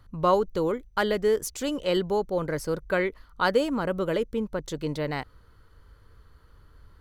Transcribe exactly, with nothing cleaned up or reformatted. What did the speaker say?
Bow தோள் அல்லது string elbow போன்ற சொற்கள் அதே மரபுகளைப் பின்பற்றுகின்றன.